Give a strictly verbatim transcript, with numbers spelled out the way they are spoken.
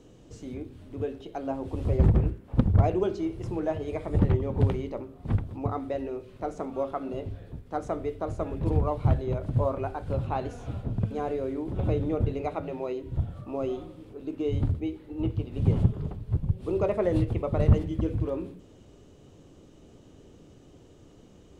si dugal ci allahu kun fayakun waaye dugal ci ismullahi yi nga xamante ne ñoo ko wëri itam mu am benn talsam boo xam ne talsam bi talsamu turu rawxaaniya or la ak xaalis ñaar yooyu dafay ñoddi li nga xam ne mooy mooy liggéey bi nit ki di liggéey buñ ko defalee nit ki ba pare dañ di jël turam